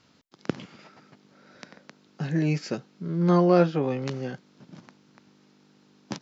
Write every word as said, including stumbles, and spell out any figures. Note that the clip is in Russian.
алиса налаживай меня